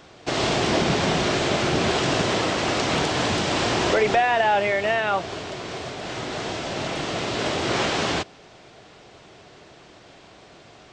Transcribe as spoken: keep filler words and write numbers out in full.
Pretty bad out here now.